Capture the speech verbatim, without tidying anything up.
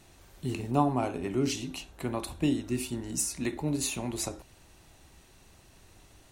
Il est normal et logique que notre pays définisse les conditions de sa